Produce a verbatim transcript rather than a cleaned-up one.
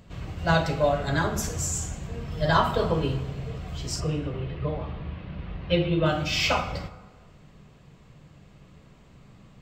Laotigon announces that after Holi, she's going away to Goa. Everyone is shocked.